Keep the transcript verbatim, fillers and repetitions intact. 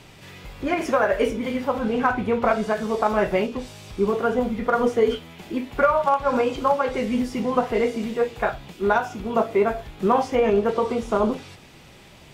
E é isso, galera. Esse vídeo aqui só foi bem rapidinho pra avisar que eu vou estar no evento. E vou trazer um vídeo pra vocês. E provavelmente não vai ter vídeo segunda-feira. Esse vídeo vai ficar na segunda-feira. Não sei ainda, tô pensando.